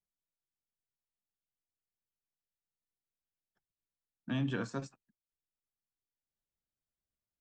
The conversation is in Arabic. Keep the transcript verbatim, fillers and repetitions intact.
نينجا اساسا.